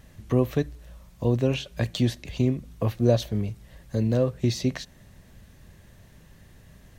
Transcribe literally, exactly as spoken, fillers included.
prophet, others accused him of blasphemy, and now he seeks